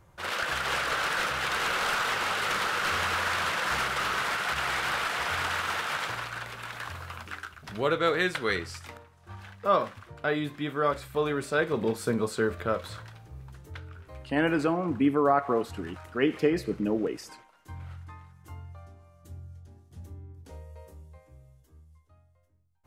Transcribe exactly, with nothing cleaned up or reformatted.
What about his waste? Oh, I use Beaver Rock's fully recyclable single-serve cups. Canada's own Beaver Rock Roastery. Great taste with no waste.